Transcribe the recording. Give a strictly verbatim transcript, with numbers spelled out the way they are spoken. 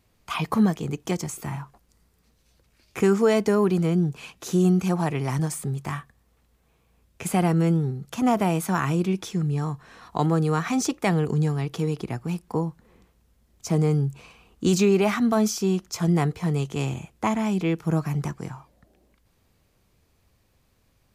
달콤하게 느껴졌어요. 그 후에도 우리는 긴 대화를 나눴습니다. 그 사람은 캐나다에서 아이를 키우며 어머니와 한식당을 운영할 계획이라고 했고, 저는 이주일에 한 번씩 전 남편에게 딸아이를 보러 간다고요.